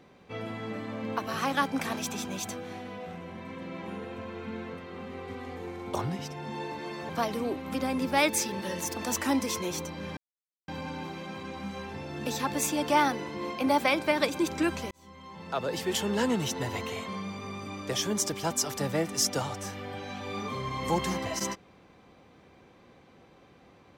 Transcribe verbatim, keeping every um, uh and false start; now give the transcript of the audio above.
Aber heiraten kann ich dich nicht. Warum nicht? Weil du wieder in die Welt ziehen willst und das könnte ich nicht. Ich habe es hier gern. In der Welt wäre ich nicht glücklich. Aber ich will schon lange nicht mehr weggehen. Der schönste Platz auf der Welt ist dort, wo du bist.